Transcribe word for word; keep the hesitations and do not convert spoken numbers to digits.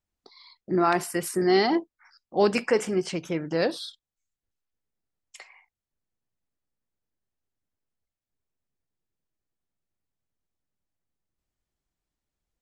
Üniversitesini. O dikkatini çekebilir.